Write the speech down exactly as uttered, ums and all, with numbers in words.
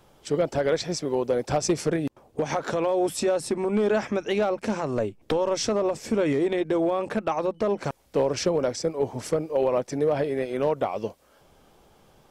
joogan taageerasha xisbiga wadani taasi fariin waxa kale oo siyaasi Muniir Axmed Cigaal ka hadlay doorashada la filayo inay dhawaan ka dhacdo dalka doorasho wanaagsan oo hufan oo walaaltinimo ah inay inoo dhacdo